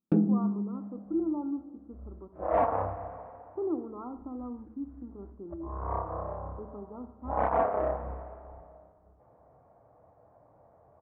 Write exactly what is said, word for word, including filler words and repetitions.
cu amânată până la nu știu ce sărbătoare. Până una alta l-au închis într-o tăie. Îi păzeau șapte.